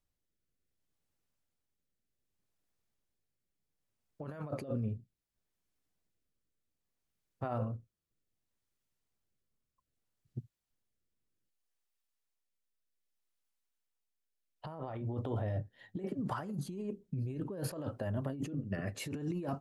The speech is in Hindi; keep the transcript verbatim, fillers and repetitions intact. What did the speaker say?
उन्हें मतलब नहीं। हाँ। हाँ भाई वो तो है। लेकिन भाई ये मेरे को ऐसा लगता है ना भाई, जो नेचुरली आप